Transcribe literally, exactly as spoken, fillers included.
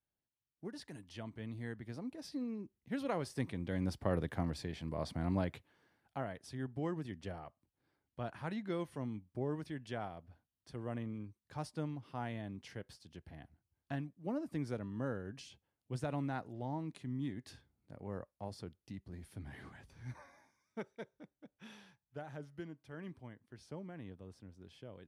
we're just going to jump in here because I'm guessing, here's what I was thinking during this part of the conversation, boss man. I'm like, all right, so you're bored with your job, but how do you go from bored with your job to running custom high-end trips to Japan? And one of the things that emerged was that on that long commute that we're also deeply familiar with, that has been a turning point for so many of the listeners of this show. It,